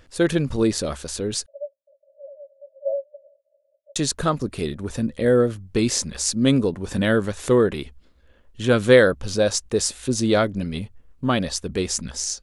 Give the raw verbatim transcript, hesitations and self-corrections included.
certain police officers, which is complicated with an air of baseness mingled with an air of authority. Javert possessed this physiognomy minus the baseness.